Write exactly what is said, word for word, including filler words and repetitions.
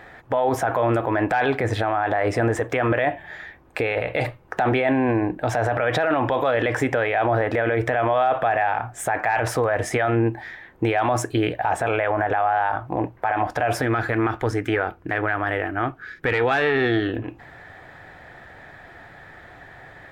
Bow sacó un documental que se llama La edición de septiembre, que es también, o sea, se aprovecharon un poco del éxito, digamos, del Diablo Viste a la Moda para sacar su versión, digamos, y hacerle una lavada un, para mostrar su imagen más positiva, de alguna manera, ¿no? Pero igual...